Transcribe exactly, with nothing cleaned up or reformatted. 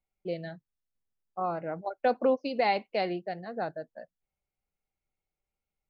लेना। और water proof ही bag carry करना ज्यादातर।